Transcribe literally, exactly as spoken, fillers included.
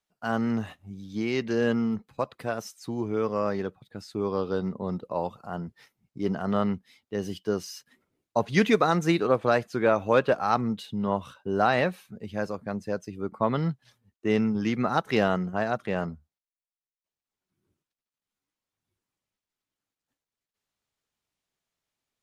an jeden Podcast-Zuhörer, jede Podcast-Zuhörerin und auch an jeden anderen, der sich das auf YouTube ansieht oder vielleicht sogar heute Abend noch live. Ich heiße auch ganz herzlich willkommen den lieben Adrian. Hi Adrian.